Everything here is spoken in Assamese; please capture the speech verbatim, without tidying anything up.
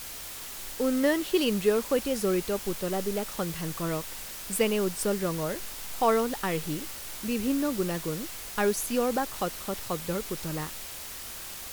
উন্নয়নশীল ইন্দ্ৰিয়ৰ সৈতে জড়িত পুতলাবিলাক সন্ধান কৰক, যেনে উজ্জ্বল ৰঙৰ, সৰল আৰ্হি, বিভিন্ন গুণাগুণ আৰু চিঞৰ বা খটখট শব্দৰ পুতলা।